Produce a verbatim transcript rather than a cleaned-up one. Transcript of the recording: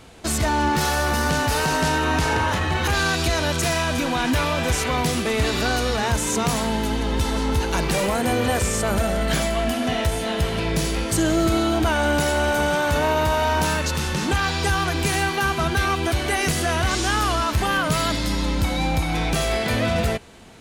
This won't be the last song. I don't wanna listen too much. Not gonna give up on all the days that I know I